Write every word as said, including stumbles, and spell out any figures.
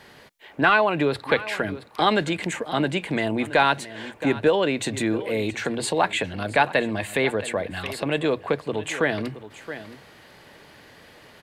Now I want to do a quick trim. On the, on the D command, we've got the ability to do a trim to selection, and I've got that in my favorites right now. So I'm going to do a quick little trim.